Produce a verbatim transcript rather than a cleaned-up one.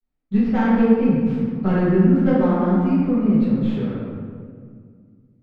Lütfen bekleyin. Aradığınızla bağlantıyı kurmaya çalışıyorum.